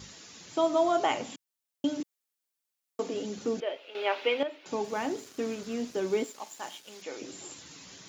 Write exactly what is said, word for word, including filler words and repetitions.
So lower back strain will be included in their fitness programs to reduce the risk of such injuries.